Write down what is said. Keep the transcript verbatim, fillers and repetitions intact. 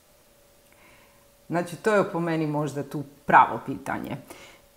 Znači, to je po meni možda tu pravo pitanje.